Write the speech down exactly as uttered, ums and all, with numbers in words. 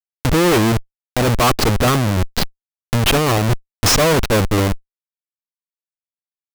Billy had a box of gum, and John a solitaire broom.